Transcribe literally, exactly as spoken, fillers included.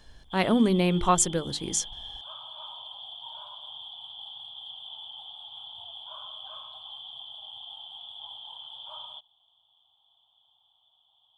I only name possibilities.